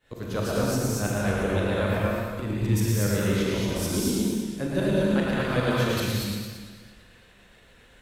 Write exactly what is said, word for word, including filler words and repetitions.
of adjustments that I already have in this variation of the scene, and then I can either choose